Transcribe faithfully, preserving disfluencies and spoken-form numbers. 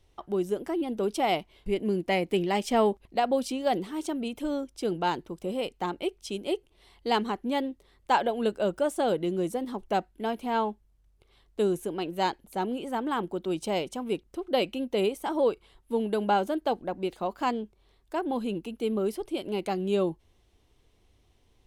bồi dưỡng các nhân tố trẻ, huyện Mường Tè, tỉnh Lai Châu đã bố trí gần hai trăm bí thư, trưởng bản thuộc thế hệ tám x, chín x, làm hạt nhân, tạo động lực ở cơ sở để người dân học tập, noi theo. Từ sự mạnh dạn, dám nghĩ dám làm của tuổi trẻ trong việc thúc đẩy kinh tế, xã hội, vùng đồng bào dân tộc đặc biệt khó khăn, các mô hình kinh tế mới xuất hiện ngày càng nhiều.